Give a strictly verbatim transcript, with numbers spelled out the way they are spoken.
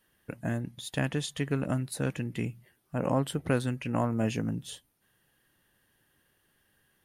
and statistical uncertainty are also present in all measurements.